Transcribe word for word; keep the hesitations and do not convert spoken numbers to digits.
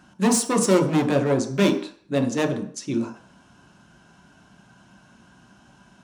This will serve me better as bait than as evidence, he laughed.